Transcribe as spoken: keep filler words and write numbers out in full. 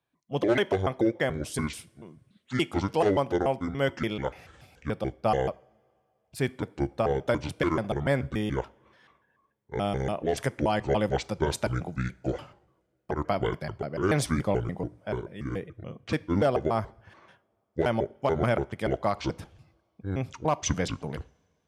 Mutta olipahan kokemus, siis viikkoiset lauantaina oltiin mökillä, ja tota, sitten tota, tietysti perjantaina mentiin, ja ää, laskettu aika oli vasta tästä niinku viikkoa, pari päivää eteenpäin vielä, ensi viikolla, niinku, sitten vielä vaan vaimo, vaimo herätti kello kaksi, että mm, lapsivesi tuli.